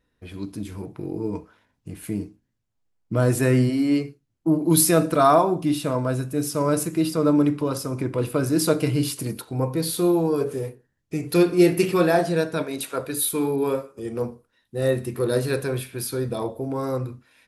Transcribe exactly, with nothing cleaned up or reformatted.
as lutas de robô, enfim. Mas aí o, o central, o que chama mais atenção é essa questão da manipulação que ele pode fazer, só que é restrito com uma pessoa, tem, tem to- e ele tem que olhar diretamente para a pessoa, ele não, né, ele tem que olhar diretamente para a pessoa e dar o comando.